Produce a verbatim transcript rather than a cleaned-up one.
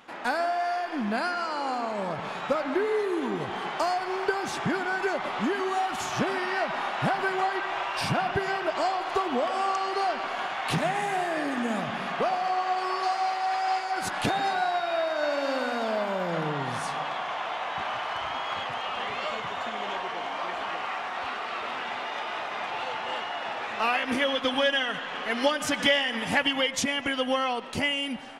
And now, the new undisputed U F C heavyweight champion of the world, Cain Velasquez. I am here with the winner, and once again, heavyweight champion of the world, Cain